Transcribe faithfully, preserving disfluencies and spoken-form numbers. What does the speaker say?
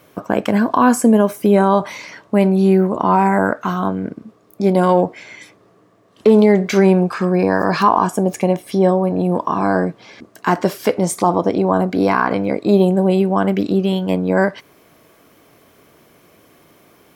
look like and how awesome it'll feel when you are, um, you know, in your dream career, or how awesome it's going to feel when you are at the fitness level that you want to be at and you're eating the way you want to be eating and you're